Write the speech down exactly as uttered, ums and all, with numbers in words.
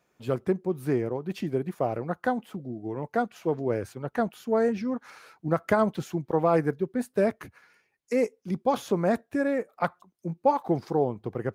al tempo zero decidere di fare un account su Google, un account su A W S, un account su Azure, un account su un provider di OpenStack, e li posso mettere a, un po' a confronto, perché